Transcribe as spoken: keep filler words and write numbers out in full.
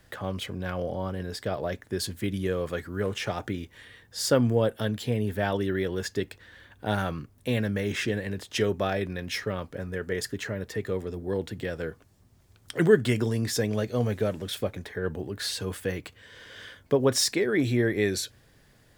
comes from now on, and it's got like this video of like real choppy, somewhat uncanny valley realistic um, animation, and it's Joe Biden and Trump, and they're basically trying to take over the world together. And we're giggling, saying like, oh my God, it looks fucking terrible. It looks so fake. But what's scary here is